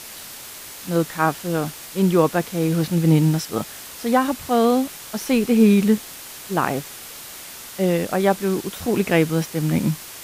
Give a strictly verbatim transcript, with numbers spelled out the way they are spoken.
noget kaffe og en jordbærkage hos en veninde osv. Så jeg har prøvet at se det hele live. Øh, og jeg blev utrolig grebet af stemningen.